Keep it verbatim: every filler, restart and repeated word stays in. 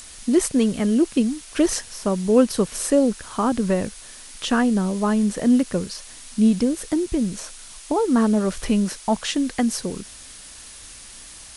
Listening and looking, Chris saw bolts of silk, hardware, china, wines and liquors, needles and pins, all manner of things auctioned and sold.